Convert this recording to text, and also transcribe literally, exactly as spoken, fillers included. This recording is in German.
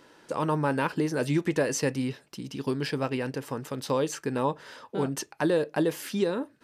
auch nochmal nachlesen. Also Jupiter ist ja die, die, die römische Variante von, von Zeus, genau. Und ja. alle, alle vier